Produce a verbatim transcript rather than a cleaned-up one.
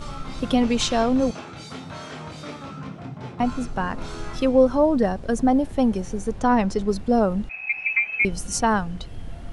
He can be shown behind his back. He will hold up as many fingers as the times it was blown gives the sound.